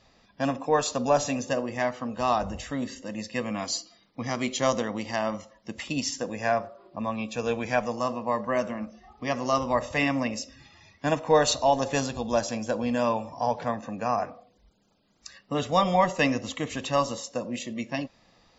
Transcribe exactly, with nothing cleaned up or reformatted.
And of course, the blessings that we have from God, the truth that He's given us. We have each other. We have the peace that we have among each other. We have the love of our brethren. We have the love of our families. And of course, all the physical blessings that we know all come from God. But there's one more thing that the Scripture tells us that we should be thankful for.